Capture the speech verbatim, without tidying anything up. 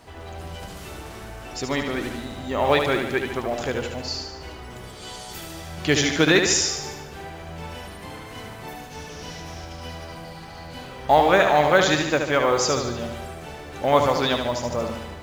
C'est bon, ils peuvent, ils, en vrai ils peuvent, ils, peuvent, ils peuvent rentrer là je pense. Ok, j'ai le codex. En vrai, en vrai j'hésite à faire euh, ça aux Zonia. On va faire Zonia pour l'instant, t'as raison.